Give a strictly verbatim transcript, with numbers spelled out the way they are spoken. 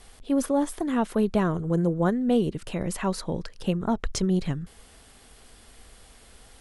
He was less than halfway down when the one maid of Kara's household came up to meet him.